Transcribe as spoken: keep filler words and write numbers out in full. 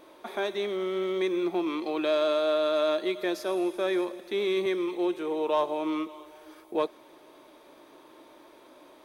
أحد منهم أولئك سوف يؤتيهم أجورهم